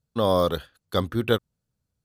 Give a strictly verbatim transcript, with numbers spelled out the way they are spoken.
اور کمپیوٹر